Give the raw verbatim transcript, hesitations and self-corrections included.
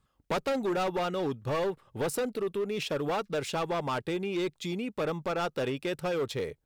પતંગ ઉડાવવાનો ઉદ્ભવ વસંત ઋતુની શરૂઆત દર્શાવવા માટેની એક ચીની પરંપરા તરીકે થયો છે.